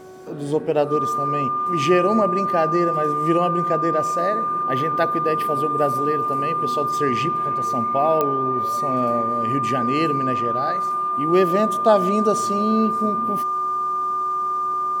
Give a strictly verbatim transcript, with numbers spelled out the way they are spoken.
dos operadores também. Gerou uma brincadeira, mas virou uma brincadeira séria. A gente tá com a ideia de fazer o brasileiro também, pessoal do Sergipe contra São Paulo, São, Rio de Janeiro, Minas Gerais. E o evento tá vindo assim com... com...